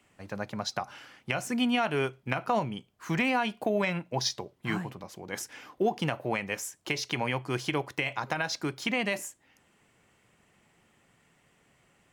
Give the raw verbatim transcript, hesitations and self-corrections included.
いただきました。安来にある中海ふれあい公園推しということだそうです、はい、大きな公園です。景色もよく広くて新しく綺麗です。